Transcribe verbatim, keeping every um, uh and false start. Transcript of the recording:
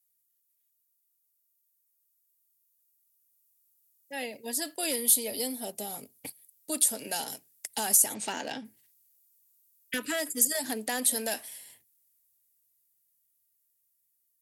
对，我是不允许有任何的不纯的呃想法的，哪怕只是很单纯的